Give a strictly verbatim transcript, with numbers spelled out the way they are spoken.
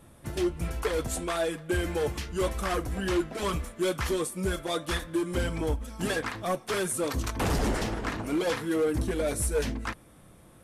Couldn't touch my demo. Your career done, you just never get the memo. Yeah, a peasant. I love you and Killer said.